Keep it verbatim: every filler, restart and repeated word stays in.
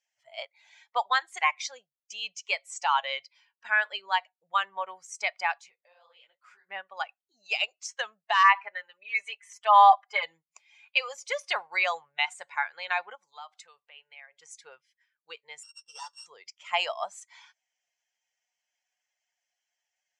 it. But once it actually did get started, apparently like one model stepped out too early and a crew member like yanked them back, and then the music stopped, and it was just a real mess apparently, and I would have loved to have been there and just to have witnessed the absolute chaos.